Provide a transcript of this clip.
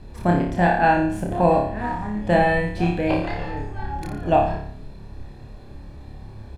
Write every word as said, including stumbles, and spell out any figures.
wanted to um, support the G B lot.